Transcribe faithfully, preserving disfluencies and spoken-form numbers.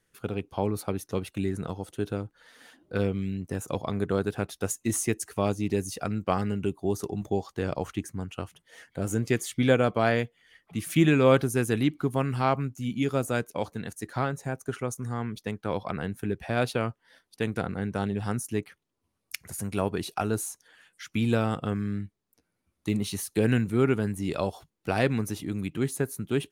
Frederik Paulus habe ich, glaube ich, gelesen, auch auf Twitter, ähm, der es auch angedeutet hat, das ist jetzt quasi der sich anbahnende große Umbruch der Aufstiegsmannschaft. Da sind jetzt Spieler dabei, die viele Leute sehr, sehr lieb gewonnen haben, die ihrerseits auch den F C K ins Herz geschlossen haben. Ich denke da auch an einen Philipp Herrcher, ich denke da an einen Daniel Hanslik. Das sind, glaube ich, alles Spieler, ähm, denen ich es gönnen würde, wenn sie auch bleiben und sich irgendwie durchsetzen, durch